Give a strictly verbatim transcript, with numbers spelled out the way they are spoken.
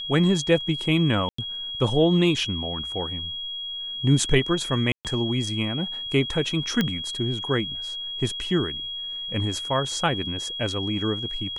When his death became known, the whole nation mourned for him. Newspapers from Maine to Louisiana gave touching tributes to his greatness, his purity, and his far-sightedness as a leader of the people.